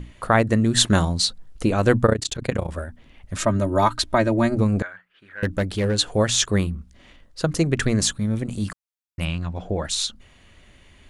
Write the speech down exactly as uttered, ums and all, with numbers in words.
cried the new smells. The other birds took it over, and from the rocks by the Wengunga he heard Bagheera's hoarse scream, something between the scream of an eagle and the neighing of a horse.